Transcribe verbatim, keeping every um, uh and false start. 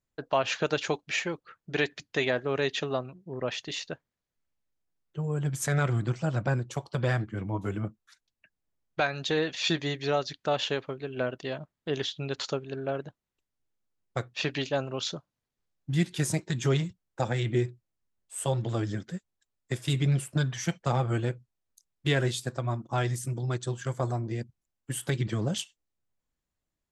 Başka da çok bir şey yok. Brad Pitt de geldi, oraya Rachel'la uğraştı işte. O öyle bir senaryo uydurdular da ben çok da beğenmiyorum o bölümü. Bence Phoebe'yi birazcık daha şey yapabilirlerdi ya. El üstünde tutabilirlerdi. Bak, Phoebe ile Ross'u. bir kesinlikle Joey daha iyi bir son bulabilirdi. E, Phoebe'nin üstüne düşüp daha böyle bir ara işte tamam ailesini bulmaya çalışıyor falan diye üste gidiyorlar.